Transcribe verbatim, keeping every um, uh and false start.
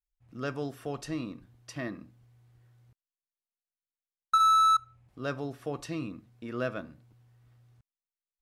Level fourteen, ten. Level fourteen, eleven.